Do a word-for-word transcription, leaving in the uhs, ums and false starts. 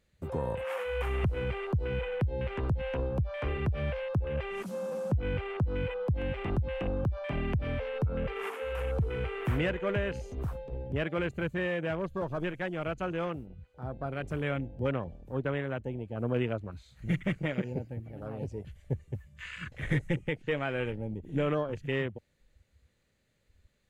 Go. Miércoles, miércoles trece de agosto, Javier Caño, Arratsaldeon. Ah, para Arratsaldeon. Bueno, hoy también en la técnica, no me digas más. Hoy en la técnica también, sí. Qué malo eres, Mendy. No, no, es que...